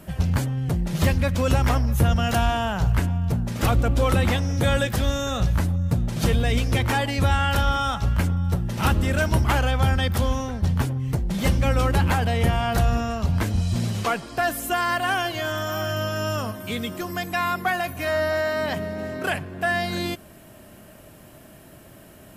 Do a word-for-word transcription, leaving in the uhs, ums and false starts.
எங்க குலமம் சமடா அத போல எங்களுக்கும் இல்ல இங்க கடிவாளம் ஆத்திரமும் அரவணைப்பும் எங்களோட அடையாளம் பட்ட சாராயம் இனிக்கும் எங்க ஆம்பளுக்கு ரெட்டை